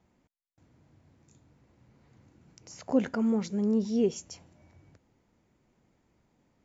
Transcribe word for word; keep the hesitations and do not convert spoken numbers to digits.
сколько можно не есть